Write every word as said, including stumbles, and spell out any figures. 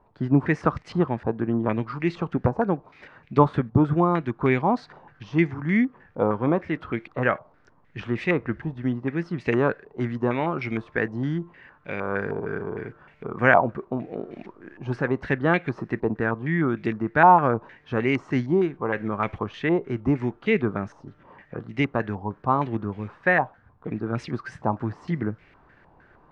qui nous fait sortir en fait de l'univers. Donc je voulais surtout pas ça. Donc dans ce besoin de cohérence, j'ai voulu euh, remettre les trucs. Alors je l'ai fait avec le plus d'humilité possible. C'est-à-dire évidemment, je me suis pas dit, euh, euh, voilà, on peut, on, on, je savais très bien que c'était peine perdue euh, dès le départ. Euh, j'allais essayer, voilà, de me rapprocher et d'évoquer De Vinci. Euh, l'idée n'est pas de repeindre ou de refaire comme De Vinci parce que c'est impossible.